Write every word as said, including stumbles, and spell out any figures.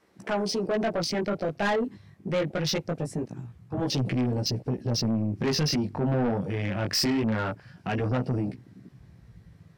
Está un cincuenta por ciento total del proyecto presentado. ¿Cómo se inscriben las, las empresas y cómo eh, acceden a, a los datos de